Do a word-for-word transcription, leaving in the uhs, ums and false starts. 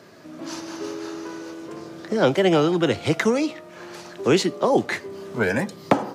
Yeah, I'm getting a little bit of hickory. Or is it oak? Really?